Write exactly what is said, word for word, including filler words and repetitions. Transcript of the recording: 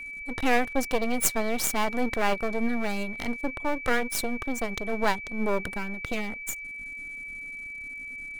The parrot was getting its feathers sadly draggled in the rain, and the poor bird soon presented a wet and woebegone appearance.